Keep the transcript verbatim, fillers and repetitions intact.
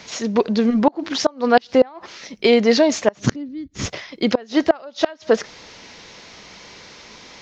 c'est bo- devenu beaucoup plus simple d'en acheter un et des gens ils se lassent très vite, ils passent vite à autre chose parce que